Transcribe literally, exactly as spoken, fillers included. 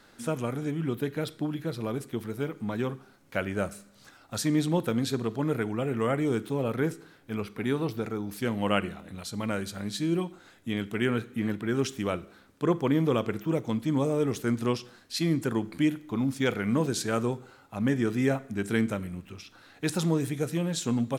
la red de bibliotecas públicas a la vez que ofrecer mayor calidad. Asimismo, también se propone regular el horario de toda la red en los periodos de reducción horaria, en la semana de San Isidro y en el periodo, y en el periodo estival, proponiendo la apertura continuada de los centros sin interrumpir con un cierre no deseado a mediodía de treinta minutos. Estas modificaciones son un paso